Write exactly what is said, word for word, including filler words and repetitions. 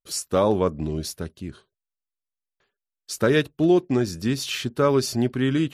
встал в одну из таких. Стоять плотно здесь считалось неприличным.